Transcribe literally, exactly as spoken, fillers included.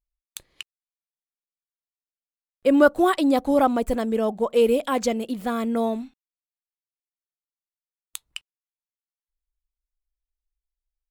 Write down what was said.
Imwe kwa inya kũhũra maita na mĩrongo ĩrĩ anja nĩ ithano.